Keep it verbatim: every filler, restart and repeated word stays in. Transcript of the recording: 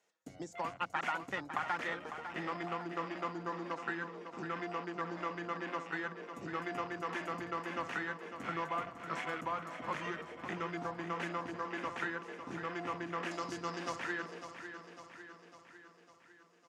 Me skull hotter than ten pot of gel. Me no me no me no me no me no me no afraid. Me no me no me no me no me no me no afraid. Me no me no me no me no me no me no afraid. I know bad, I smell bad, I weird. Me no me no me no me no me no me no afraid. Me no me no me no me no me no me no afraid.